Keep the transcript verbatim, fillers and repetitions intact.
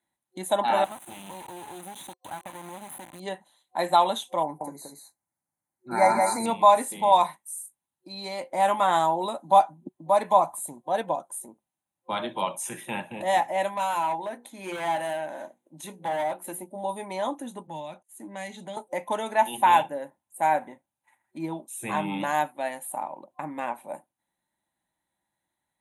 Isso era um ah, programa assim, a academia recebia as aulas prontas. Ah, e aí sim, tinha o Body sim. Sports. E era uma aula... Bo, body Boxing. Body Boxing. Body Boxing. é, era uma aula que era de boxe, assim, com movimentos do boxe, mas dan- é coreografada, uhum. sabe? E eu sim. amava essa aula. Amava.